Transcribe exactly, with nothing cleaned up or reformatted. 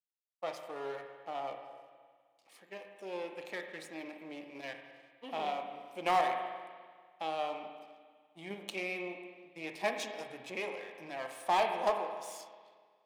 quest for, uh, I forget the, the character's name that you meet in there, mm-hmm. um, Venari. Um, you gain the attention of the jailer, and there are five levels